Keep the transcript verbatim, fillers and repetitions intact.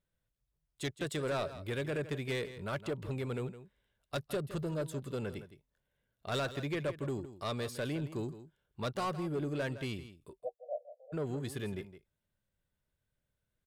చిట్ట చివర గిరగిర తిరిగే నాట్యభంగిమను అత్యద్భుతంగా చూపుతున్నది. అలా తిరిగేటప్పుడు ఆమె సలీంకు మతాబీ వెలుగులాంటి నవ్వు విసిరింది.